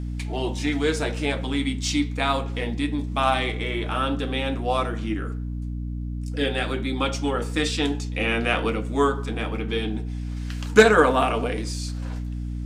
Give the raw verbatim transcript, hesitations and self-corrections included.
Well, gee whiz, I can't believe he cheaped out and didn't buy a on-demand water heater. And that would be much more efficient, and that would have worked, and that would have been better a lot of ways.